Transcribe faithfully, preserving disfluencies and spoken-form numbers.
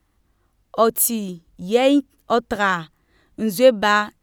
oti yei otaga nzue ba